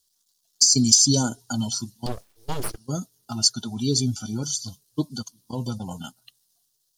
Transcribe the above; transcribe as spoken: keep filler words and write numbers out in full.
S'inicià en el futbol blau jove a les categories inferiors del Club de Futbol Badalona.